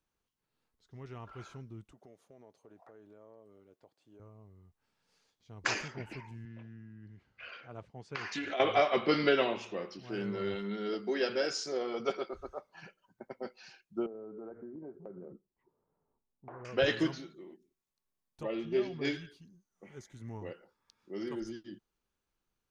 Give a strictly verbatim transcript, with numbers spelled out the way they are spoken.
Parce que moi j'ai l'impression de tout confondre entre les paellas, euh, la tortilla. Euh, j'ai l'impression qu'on fait du à la française. Tu, un, un, un peu de mélange, quoi. Tu ouais, fais une, ouais. une bouillabaisse de, de, de la cuisine espagnole. Voilà, bah écoute, exemple, tortilla, bah, on m'a dit qu'il... Excuse-moi. Ouais. Vas-y, vas-y.